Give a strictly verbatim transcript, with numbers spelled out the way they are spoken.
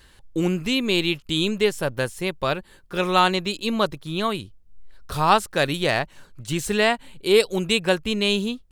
उं'दी मेरी टीमा दे सदस्यें पर करलाने दी हिम्मत कि'यां होई, खास करियै जिसलै एह् उं'दी गलती नेईं ही?